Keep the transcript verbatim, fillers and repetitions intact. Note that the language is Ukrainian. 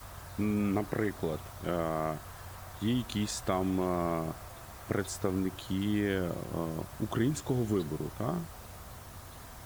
наприклад, є якісь там представники українського вибору, так?